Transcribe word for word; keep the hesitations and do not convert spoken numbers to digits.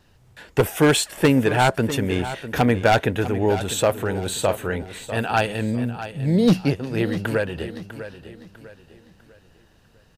The first thing that happened to me coming back into the world of suffering was suffering, and I immediately regretted it.